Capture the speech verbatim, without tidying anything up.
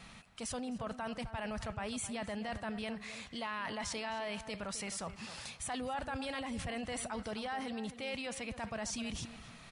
que son importantes para nuestro país y atender también la, la llegada de este proceso. Saludar también a las diferentes autoridades del Ministerio, sé que está por allí Virginia